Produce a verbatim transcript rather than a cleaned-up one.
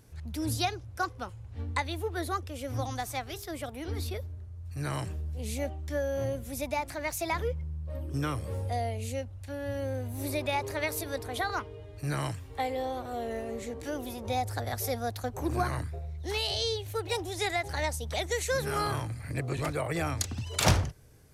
Douzième campement. Avez-vous besoin que je vous rende un service aujourd'hui, monsieur? Non. Je peux vous aider à traverser la rue? Non. Euh, je peux vous aider à traverser votre jardin? Non. Alors, euh, je peux vous aider à traverser votre couloir? Non. Mais il faut bien que vous aide à traverser quelque chose, non, moi. Non, je n'ai besoin de rien.